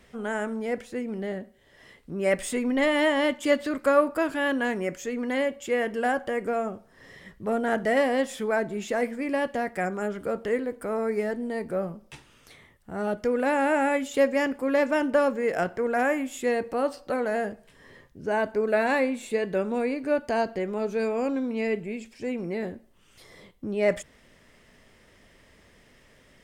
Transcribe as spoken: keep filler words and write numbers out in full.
Na mnie przyjmę, nie przyjmę cię, córko ukochana, nie przyjmę cię dlatego, bo nadeszła dzisiaj chwila taka, masz go tylko jednego. A tulaj się wianku lewandowy, a tulaj się po stole, zatulaj się do mojego taty, może on mnie dziś przyjmie. Nie